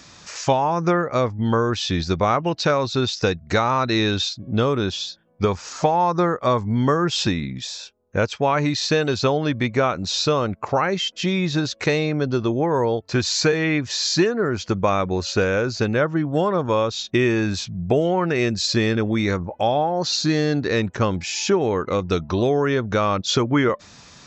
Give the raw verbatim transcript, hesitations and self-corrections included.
Father of mercies. The Bible tells us that God is, notice, the Father of mercies. That's why he sent his only begotten Son. Christ Jesus came into the world to save sinners, the Bible says, and every one of us is born in sin, and we have all sinned and come short of the glory of God. So we are